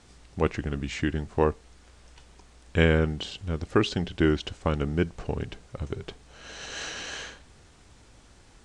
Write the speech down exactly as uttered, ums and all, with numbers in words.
what you're going to be shooting for. And now the first thing to do is to find a midpoint of it.